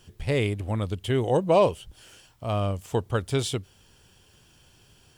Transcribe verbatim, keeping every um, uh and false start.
paid, one of the two, or both, uh, for participation.